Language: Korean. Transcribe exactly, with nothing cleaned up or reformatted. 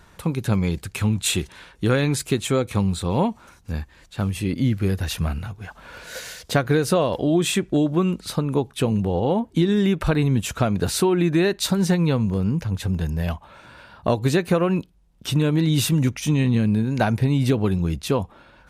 통기타 메이트 경치, 여행 스케치와 경서. 네, 잠시 후 이 부에 다시 만나고요. 자, 그래서 오십오 분 선곡 정보 일이팔이 님이 축하합니다. 솔리드의 천생연분 당첨됐네요. 어, 그제 결혼 기념일 이십육 주년이었는데 남편이 잊어버린 거 있죠.